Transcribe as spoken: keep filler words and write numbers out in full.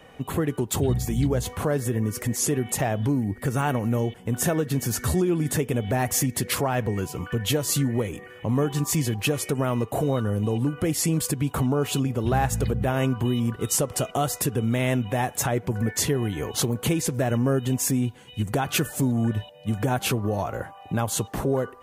critical towards the U S president is considered taboo because, I don't know, intelligence is clearly taking a backseat to tribalism. But just you wait. Emergencies are just around the corner, and though Lupe seems to be commercially the last of a dying breed, it's up to us to demand that type of material. So in case of that emergency, you've got your food, you've got your water. Now support